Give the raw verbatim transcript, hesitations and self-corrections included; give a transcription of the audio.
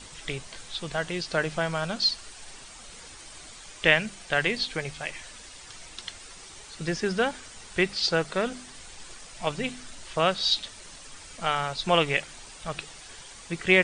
fifteenth. So that is thirty-five minus ten, that is twenty-five. So this is the pitch circle of the first uh, smaller gear. Okay, we create